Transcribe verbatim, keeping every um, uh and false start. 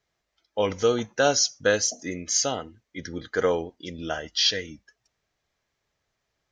Although it does best in sun, it will grow in light shade.